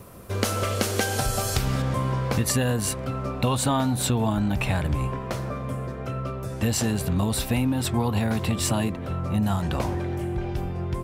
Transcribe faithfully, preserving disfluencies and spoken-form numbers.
It says, Dosan Suwon Academy. This is the most famous World Heritage Site in Nando.